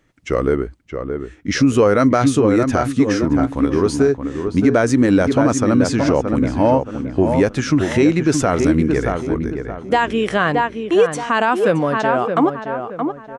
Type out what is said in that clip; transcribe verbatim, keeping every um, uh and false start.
جالبه جالبه ایشون ظاهرا بحث رو با یه تفکیک شروع میکنه، درسته؟ میگه بعضی ملت‌ها مثلا مثل ژاپنی‌ها هویتشون خیلی به سرزمین گره خورده. دقیقاً این طرف ماجرا. اما